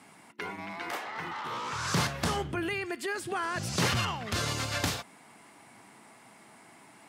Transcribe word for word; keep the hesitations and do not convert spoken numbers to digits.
Don't believe me, just watch. Come on.